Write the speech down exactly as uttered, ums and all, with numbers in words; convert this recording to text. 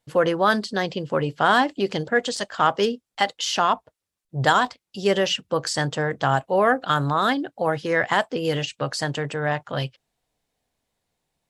forty-one to nineteen forty-five. You can purchase a copy at shop dot yiddish book center dot org online or here at the Yiddish Book Center directly.